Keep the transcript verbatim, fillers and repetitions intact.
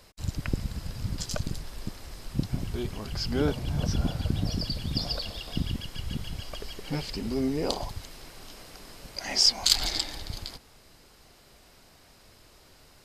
Beak looks good. That's a hefty bluegill. Nice one.